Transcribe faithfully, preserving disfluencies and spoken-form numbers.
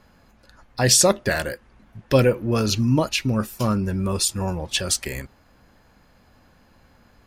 I sucked at it, but it was much more fun than most normal chess games.